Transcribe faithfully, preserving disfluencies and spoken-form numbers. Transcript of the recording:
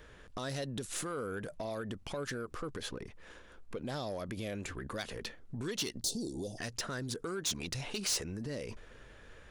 I had deferred our departure purposely, but now I began to regret it. Bridget, too, at times urged me to hasten the day.